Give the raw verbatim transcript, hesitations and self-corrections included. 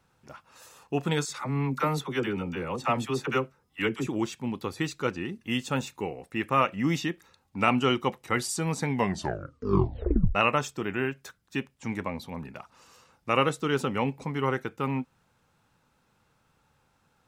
오프닝에서 잠깐 소개드렸는데요. 잠시 후 새벽 열두 시 오십 분부터 세 시까지 이천십구 피파 유 이십 남자월드컵 결승 생방송 나라라 슈토리를 특집 중계 방송합니다. 나라라 슈토리에서 명콤비로 활약했던